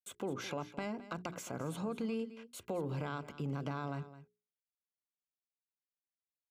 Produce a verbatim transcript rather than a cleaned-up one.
spolu šlape a tak se rozhodli spolu hrát i nadále.